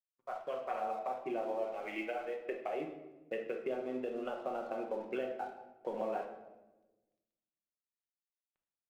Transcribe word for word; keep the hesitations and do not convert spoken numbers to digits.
factor para la paz y la gobernabilidad de este país, especialmente en una zona tan compleja como la